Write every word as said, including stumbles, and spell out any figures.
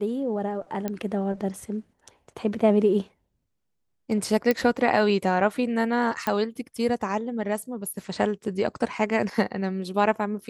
ليه ورقة وقلم كده واقعد ارسم. تحبي تعملي ايه؟ انت شكلك شاطرة قوي. تعرفي ان انا حاولت كتير اتعلم الرسم بس فشلت. دي اكتر حاجة انا انا مش بعرف اعمل